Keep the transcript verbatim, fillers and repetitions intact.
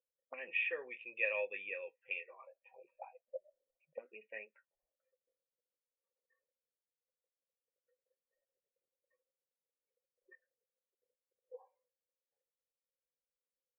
I'm sure we can get all the yellow painted on it. twenty-five, don't you think?